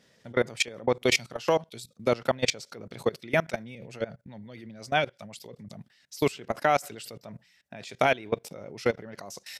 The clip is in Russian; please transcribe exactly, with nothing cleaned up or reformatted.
бренд вообще работает очень хорошо. То есть даже ко мне сейчас, когда приходят клиенты, они уже, ну, многие меня знают, потому что вот мы там слушали подкаст или что-то там читали, и вот уже примелькался.